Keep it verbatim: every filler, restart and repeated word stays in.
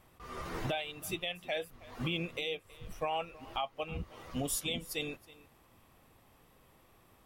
The incident has been a frown upon Muslims in